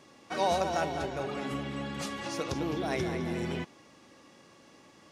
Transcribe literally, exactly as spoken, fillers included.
có lăn lội sớm ngày